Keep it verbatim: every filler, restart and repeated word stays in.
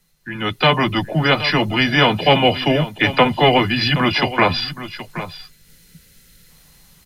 Une table de couverture brisée en trois morceaux est encore visible sur place.